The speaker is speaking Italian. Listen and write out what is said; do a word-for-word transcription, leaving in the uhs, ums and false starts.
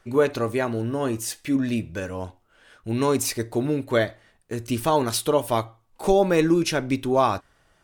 troviamo un Noiz più libero, un Noiz che comunque eh, ti fa una strofa come lui ci ha abituato.